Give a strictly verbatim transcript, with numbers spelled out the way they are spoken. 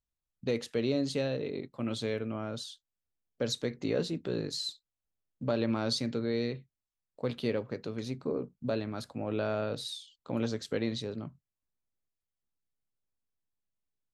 de experiencia, de conocer nuevas perspectivas y pues vale más, siento que cualquier objeto físico vale más como las, como las experiencias, ¿no?